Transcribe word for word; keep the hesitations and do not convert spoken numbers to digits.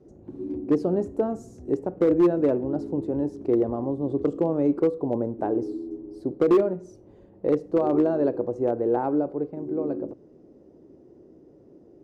que son estas, esta pérdida de algunas funciones que llamamos nosotros como médicos como mentales superiores. Esto habla de la capacidad del habla, por ejemplo, la capacidad